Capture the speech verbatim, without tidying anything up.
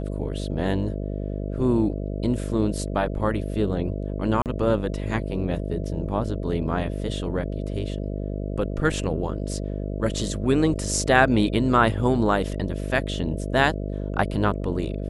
of course, men who, influenced by party feeling, are not above attacking methods and possibly my official reputation, but personal ones, wretches willing to stab me in my home life and affections, that I cannot believe.